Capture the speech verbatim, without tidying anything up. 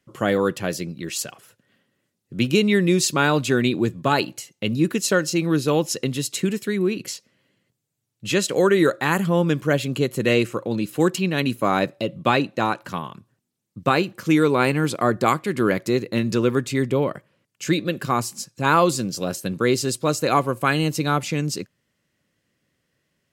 prioritizing yourself. Begin your new smile journey with Byte, and you could start seeing results in just two to three weeks. Just order your at-home impression kit today for only fourteen ninety-five at byte dot com. Byte clear aligners are doctor-directed and delivered to your door. Treatment costs thousands less than braces, plus they offer financing options.